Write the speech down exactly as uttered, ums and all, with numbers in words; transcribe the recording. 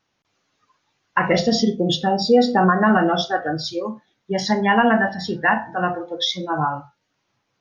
Aquestes circumstàncies demanen la nostra atenció i assenyalen la necessitat de la protecció naval.